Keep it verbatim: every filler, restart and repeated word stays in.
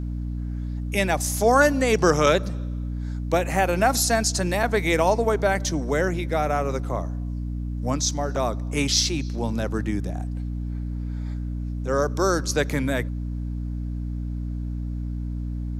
in a foreign neighborhood, but had enough sense to navigate all the way back to where he got out of the car. One smart dog. A sheep will never do that. There are birds that can uh,